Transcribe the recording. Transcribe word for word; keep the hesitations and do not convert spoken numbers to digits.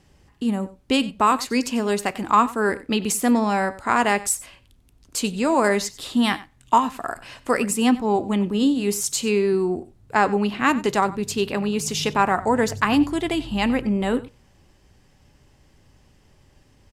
you know, big box retailers that can offer maybe similar products to yours can't offer. For example, when we used to, uh, when we had the dog boutique and we used to ship out our orders, I included a handwritten note